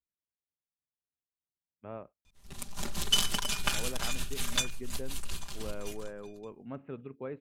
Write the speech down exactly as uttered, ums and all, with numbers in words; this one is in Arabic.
اه بقول لك عامل دور مميز جدا و- و- و- ومثل الدور كويس.